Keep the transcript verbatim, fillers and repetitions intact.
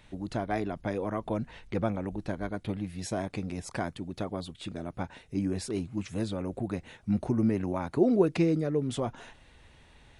ukuthi akayi lapha eOregon ngebanga lokuthi akakathola ivisa yakhe ngesikhathi ukuthi akwazi ukuchinga lapha eU S A kujivezwa lokhu ke umkhulumeli wakhe ungoKenya lo mswa